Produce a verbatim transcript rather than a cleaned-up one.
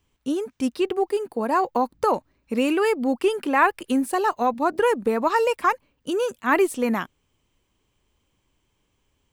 ᱤᱧ ticket booking ᱠᱚᱨᱟᱣ ᱚᱠᱛᱚ ᱨᱮᱞᱳᱭᱮ ᱵᱩᱠᱤᱝ ᱠᱞᱟᱨᱠ ᱤᱧ ᱥᱟᱞᱟᱜ ᱚᱵᱷᱚᱫᱨᱚᱭ ᱵᱮᱣᱦᱟᱨ ᱞᱮᱠᱷᱟᱱ ᱤᱧᱤᱧ ᱟᱹᱲᱤᱥ ᱞᱮᱱᱟ ᱾